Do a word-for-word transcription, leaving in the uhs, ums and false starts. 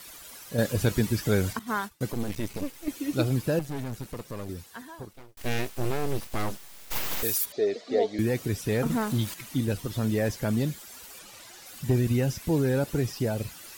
Eh, serpientes credos. Ajá. Me convenciste. Las amistades deberían ser para toda la vida. Ajá. Porque eh, una amistad este, te ayude a crecer y, y las personalidades cambien. Deberías poder apreciar